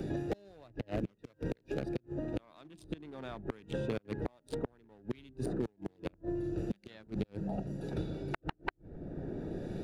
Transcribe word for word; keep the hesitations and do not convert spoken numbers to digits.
Oh, I can add me to our bridge. That's good. No, I'm just sitting on our bridge, so they can't score anymore. We need to score more, though. Yeah, we do.